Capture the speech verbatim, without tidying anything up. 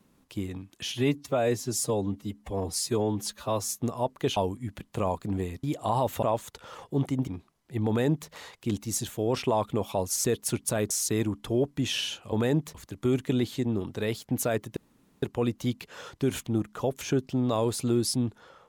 gehen. Schrittweise sollen die Pensionskassen abgeschafft übertragen werden, die A H V-Kraft und in die Im Moment gilt dieser Vorschlag noch als sehr zurzeit sehr utopisch. Im Moment auf der bürgerlichen und rechten Seite der Politik dürfte nur Kopfschütteln auslösen